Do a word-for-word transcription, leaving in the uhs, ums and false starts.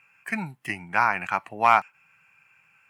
ขึ้นจริงได้นะครับเพราะว่า